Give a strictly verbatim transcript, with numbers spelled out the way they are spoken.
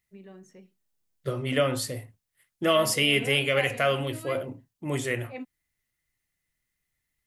dos mil once. dos mil once. No, sí, tiene que haber Alrededor, estado muy, fue, estuve muy lleno. en